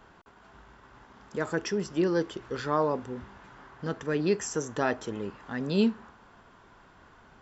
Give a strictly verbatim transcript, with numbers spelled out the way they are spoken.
я хочу сделать жалобу на твоих создателей они